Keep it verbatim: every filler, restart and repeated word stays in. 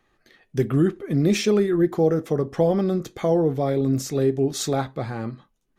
The group initially recorded for the prominent power violence label Slap-A-Ham.